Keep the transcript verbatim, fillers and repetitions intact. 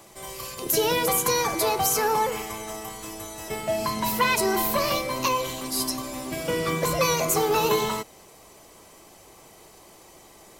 Tears that still drip sore, fragile frame aged with misery.